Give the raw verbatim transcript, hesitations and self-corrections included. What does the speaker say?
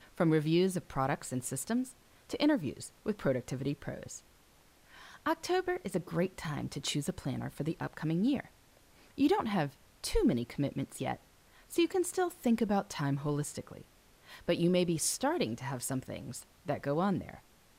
from reviews of products and systems to interviews with productivity pros. October is a great time to choose a planner for the upcoming year. You don't have too many commitments yet, so you can still think about time holistically. But you may be starting to have some things that go on there.